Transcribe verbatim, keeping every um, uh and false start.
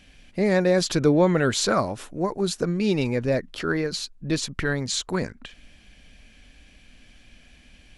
And as to the woman herself, what was the meaning of that curious disappearing squint?